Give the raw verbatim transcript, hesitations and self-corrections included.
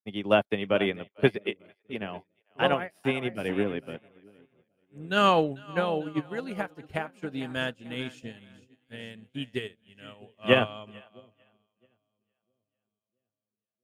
think he left anybody in the because you know well, I don't I, see I anybody don't really, but no, no, you really have to capture the imagination, and he did, you know. Yeah. Um, yeah.